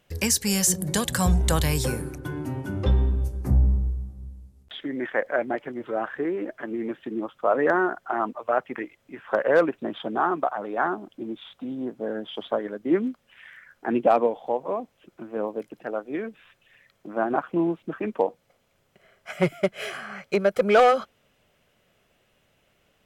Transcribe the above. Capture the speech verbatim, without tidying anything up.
ኤስ ቢ ኤስ ዶት ኮም ዶት ኤ ዩ שמי מייקל מזרחי, אני נשיא מאוסטרליה, עברתי לישראל לפני שנה בעלייה עם אשתי ושלושה ילדים. אני גר ברחובות ועובד בתל אביב, ואנחנו שמחים פה. אם אתם לא